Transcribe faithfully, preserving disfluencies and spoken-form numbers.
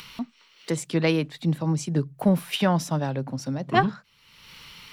Parce que là, il y a toute une forme aussi de confiance envers le consommateur. Mmh.